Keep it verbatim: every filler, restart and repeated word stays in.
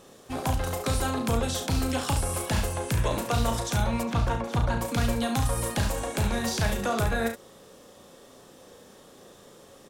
Go'zal bo'lish unga xosda, Pompaloqcham faqat faqat menga mosda. Uni shaydolari